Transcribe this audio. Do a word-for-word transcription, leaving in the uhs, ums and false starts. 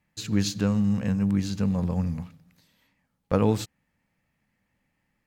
wisdom and wisdom alone, Lord, but also